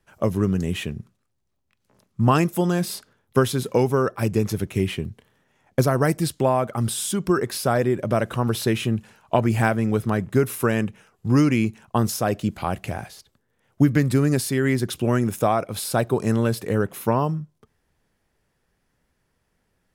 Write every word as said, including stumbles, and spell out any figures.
of rumination. Mindfulness versus over-identification. As I write this blog, I'm super excited about a conversation I'll be having with my good friend Rudy on Psyche Podcast. We've been doing a series exploring the thought of psychoanalyst Erich Fromm.